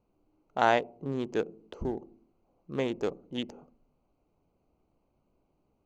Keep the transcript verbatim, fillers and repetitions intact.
I need to make it.